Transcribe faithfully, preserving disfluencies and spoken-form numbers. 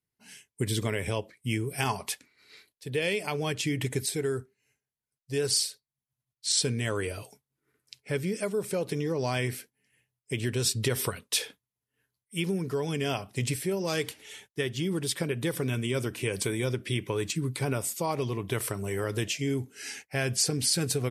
which is going to help you out. Today, I want you to consider this scenario. Have you ever felt in your life that you're just different? Even when growing up, did you feel like that you were just kind of different than the other kids or the other people, that you were kind of thought a little differently, or that you had some sense of a